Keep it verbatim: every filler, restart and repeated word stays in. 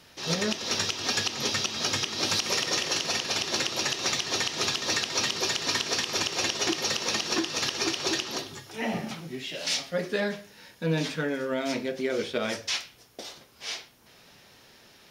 There. Just shut it off right there, and then turn it around and get the other side.